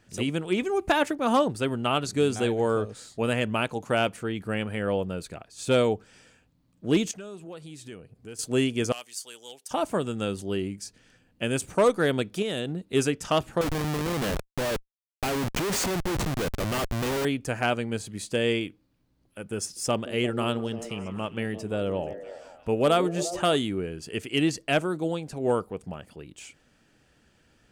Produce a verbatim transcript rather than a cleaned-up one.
So, even even with Patrick Mahomes, they were not as good as they were close. when they had Michael Crabtree, Graham Harrell, and those guys. So Leach knows what he's doing. This league is obviously a little tougher than those leagues, and this program, again, is a tough program to win at. But I would just simply commit. I'm not married to having Mississippi State at this some eight or nine win team. I'm not married to that at all. But what I would just tell you is, if it is ever going to work with Mike Leach,